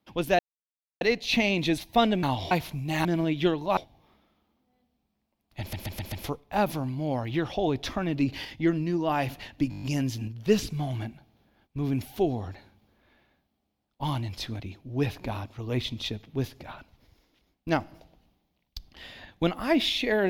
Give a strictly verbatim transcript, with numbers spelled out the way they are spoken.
was that it changes fundamental life now, your life, and forevermore. Your whole eternity, your new life begins in this moment, moving forward on into eternity with God, relationship with God. Now, when I share